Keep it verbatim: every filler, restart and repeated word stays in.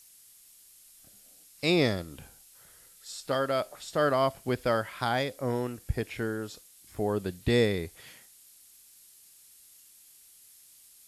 And start up, start off with our high-owned pitchers for the day.